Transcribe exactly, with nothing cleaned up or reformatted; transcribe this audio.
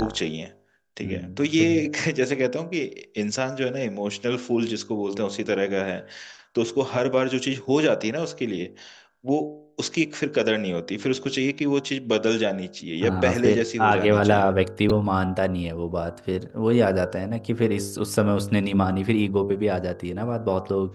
लोग चाहिए। ठीक है, तो ये जैसे कहता हूँ कि इंसान जो है ना इमोशनल फूल जिसको बोलते हैं उसी तरह का है। तो उसको हर बार जो चीज हो जाती है ना उसके लिए, वो उसकी फिर कदर नहीं होती, फिर उसको चाहिए कि वो चीज बदल जानी चाहिए या हाँ, पहले फिर जैसी हो आगे जानी वाला चाहिए। व्यक्ति वो मानता नहीं है वो बात, फिर वही आ जाता है ना कि फिर इस उस समय उसने नहीं मानी, फिर ईगो पे भी आ जाती है ना बात बहुत लोग